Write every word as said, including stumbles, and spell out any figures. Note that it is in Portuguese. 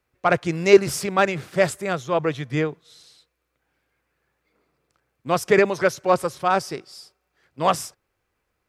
para que nele se manifestem as obras de Deus. Nós queremos respostas fáceis. Nós